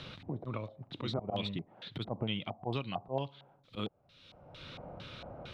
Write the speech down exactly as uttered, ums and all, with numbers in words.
Spojit události. Spojit události. A pozor na to,